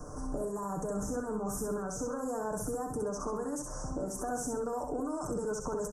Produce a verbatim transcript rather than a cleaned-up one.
en la atención emocional. Subraya García que los jóvenes están siendo uno de los colectivos